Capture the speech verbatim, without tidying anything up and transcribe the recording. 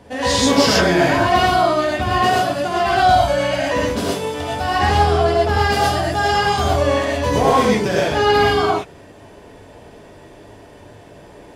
Volite!